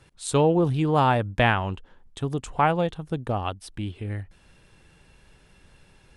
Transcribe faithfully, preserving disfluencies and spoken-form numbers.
so will he lie bound till the twilight of the gods be here.